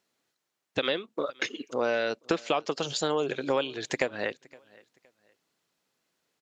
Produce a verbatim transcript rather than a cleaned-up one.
تمام، والطفل عنده تلتاشر سنة هو اللي هو اللي ارتكبها يعني.